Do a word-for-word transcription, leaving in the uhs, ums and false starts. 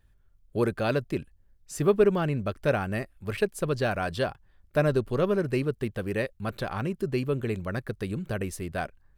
ஒரு காலத்தில் சிவபெருமானின் பக்தரான விருஷத்சவஜா ராஜா தனது புரவலர் தெய்வத்தைத் தவிர மற்ற அனைத்து தெய்வங்களின் வணக்கத்தையும் தடை செய்தார்.